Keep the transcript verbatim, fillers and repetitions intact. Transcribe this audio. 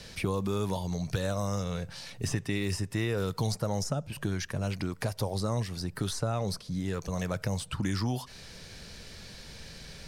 puis oh, bah, voir mon père. Hein, et c'était, c'était constamment ça, puisque jusqu'à l'âge de quatorze ans, je faisais que ça. On skiait pendant les vacances tous les jours.